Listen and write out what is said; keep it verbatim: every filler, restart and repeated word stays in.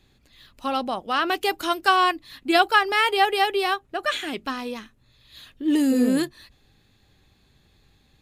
พอเราบอกว่ามาเก็บของก่อนเดี๋ยวก่อนแม่เดี๋ยวเดี๋ยวเดี๋ยวแล้วก็หายไปอ่ะหรือ